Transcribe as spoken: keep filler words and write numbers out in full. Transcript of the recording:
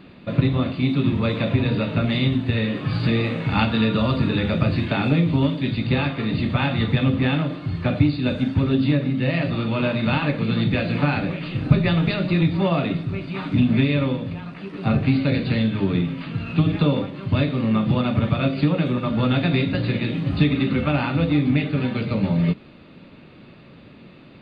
Primo Akito, tu vuoi capire esattamente se ha delle doti, delle capacità, lo incontri, ci chiacchieri, ci parli e piano piano capisci la tipologia di idea, dove vuole arrivare, cosa gli piace fare. Poi piano piano tiri fuori il vero artista che c'è in lui. Tutto poi con una buona preparazione, con una buona gavetta, cerchi, cerchi di prepararlo e di metterlo in questo mondo.